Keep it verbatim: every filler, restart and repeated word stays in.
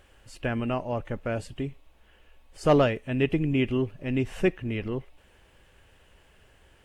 stamina or capacity. Salai, a knitting needle, any thick needle.